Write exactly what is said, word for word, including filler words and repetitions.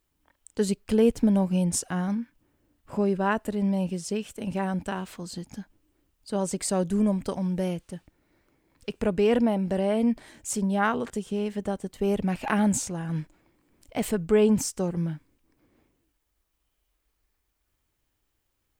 Dus ik kleed me nog eens aan, gooi water in mijn gezicht en ga aan tafel zitten, zoals ik zou doen om te ontbijten. Ik probeer mijn brein signalen te geven dat het weer mag aanslaan. Even brainstormen.